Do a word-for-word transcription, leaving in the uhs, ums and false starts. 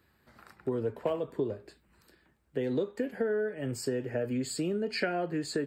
were the Qualipulette. They looked at her and said, "Have you seen the child who said